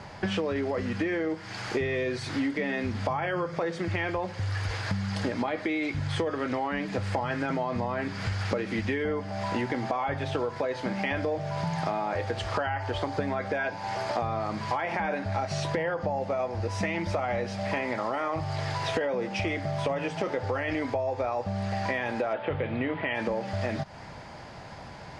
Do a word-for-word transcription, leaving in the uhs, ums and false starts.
Essentially what you do is you can buy a replacement handle. It might be sort of annoying to find them online, but if you do, you can buy just a replacement handle uh, if it's cracked or something like that. Um, I had an, a spare ball valve of the same size hanging around. It's fairly cheap, so I just took a brand new ball valve and uh, took a new handle and